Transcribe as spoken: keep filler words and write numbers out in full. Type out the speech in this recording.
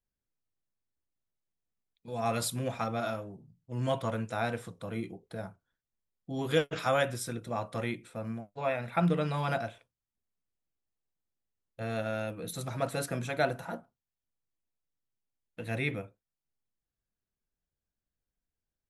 وعلى سموحة بقى و- والمطر انت عارف الطريق وبتاع، وغير الحوادث اللي بتبقى على الطريق، فالموضوع يعني الحمد لله ان هو نقل. آه، استاذ محمد فايز كان بيشجع الاتحاد. غريبة.